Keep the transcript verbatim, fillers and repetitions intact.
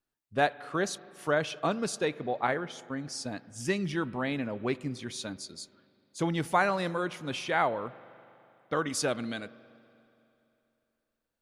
That crisp, fresh, unmistakable Irish Spring scent zings your brain and awakens your senses. So when you finally emerge from the shower, thirty-seven minutes